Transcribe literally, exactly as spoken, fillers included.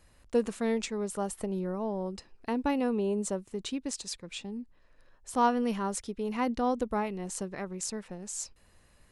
Though the furniture was less than a year old, and by no means of the cheapest description, slovenly housekeeping had dulled the brightness of every surface.